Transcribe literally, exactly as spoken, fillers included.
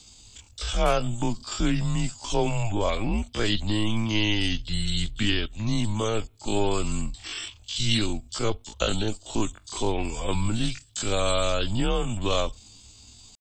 ท่านบ่เคยมีความหวังไปในแง่ดีแบบนี้มาก่อนเกี่ยวกับอนาคตของอเมริกาย้อนว่า